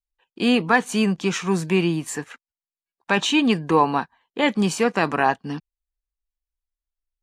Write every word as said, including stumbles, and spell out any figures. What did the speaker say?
и ботинки шрусберийцев, починит дома и отнесет обратно.